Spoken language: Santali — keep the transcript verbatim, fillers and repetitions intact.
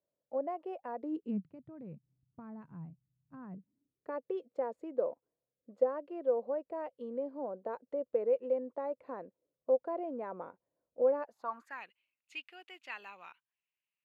ᱚᱱᱟᱜᱮ ᱟᱹᱰᱤ ᱮᱴᱠᱮᱴᱚᱬᱮ ᱯᱟᱲᱟᱜᱼᱟᱭ ᱟᱨ ᱠᱟᱹᱴᱤᱡ ᱪᱟᱹᱥᱤ ᱫᱚ ᱡᱟᱜᱮ ᱨᱚᱦᱚᱭ ᱠᱟᱜ ᱤᱱᱟᱹ ᱦᱚᱸ ᱫᱟᱜ ᱛᱮ ᱯᱮᱨᱮᱡ ᱞᱮᱱ ᱛᱟᱭ ᱠᱷᱟᱱ ᱚᱠᱟᱨᱮ ᱧᱟᱢᱟ, ᱚᱲᱟᱜ ᱥᱚᱝᱥᱟᱨ ᱪᱤᱠᱟᱹᱛᱮ ᱪᱟᱞᱟᱣᱟ?